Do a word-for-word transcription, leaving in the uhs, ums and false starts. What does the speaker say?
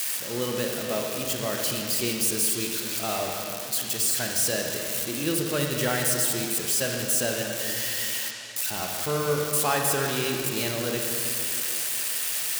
A little bit about each of our team's games this week. Uh, as we just kind of said, the Eagles are playing the Giants this week. They're seven and seven. Uh, per five thirty-eight, the analytic